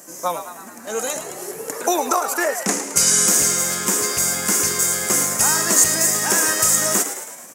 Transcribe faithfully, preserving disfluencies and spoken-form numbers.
Vamos. Un, dos, tres.